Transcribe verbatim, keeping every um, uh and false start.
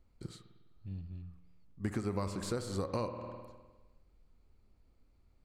Mm-hmm. Because if our successes are up,